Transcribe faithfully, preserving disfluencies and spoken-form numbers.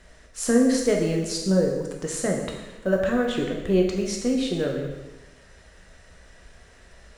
So steady and slow was the descent that the parachute appeared to be stationary.